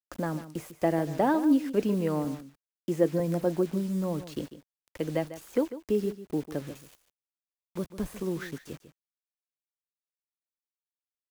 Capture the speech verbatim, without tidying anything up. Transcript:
к нам из стародавних времен, из одной новогодней ночи, когда все перепуталось. Вот послушайте.